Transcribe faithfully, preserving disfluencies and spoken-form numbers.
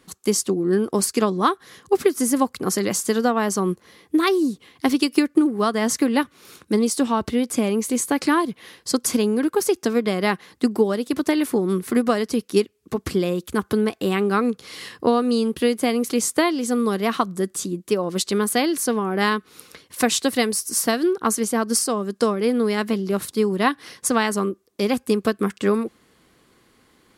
i stolen og scrolla, og plutselig så våkna Sylvester, og da var jeg sånn, nei, jeg fikk ikke gjort noe av det jeg skulle. Men hvis du har prioriteringslista klar, så trenger du ikke å sitte og vurdere. Du går ikke på telefonen, for du bare trykker på play-knappen med en gang. Og min prioriteringsliste, liksom når jeg hadde tid til overs til meg selv, så var det først og fremst søvn. Altså hvis jeg hadde sovet dårlig, noe jeg veldig ofte gjorde, så var jeg sånn rett inn på et mørkt rom,